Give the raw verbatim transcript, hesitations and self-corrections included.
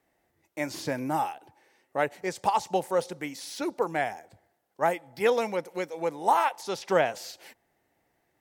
and sin not, right? It's possible for us to be super mad, right? Dealing with, with, with lots of stress.